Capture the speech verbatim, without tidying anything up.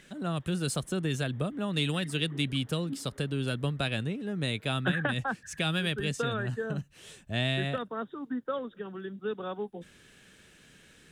Là, en plus de sortir des albums, là, on est loin du rythme des Beatles qui sortaient deux albums par année, là, mais quand même, c'est quand même impressionnant. C'est ça, euh... c'est ça, pensez aux Beatles quand vous voulez me dire bravo pour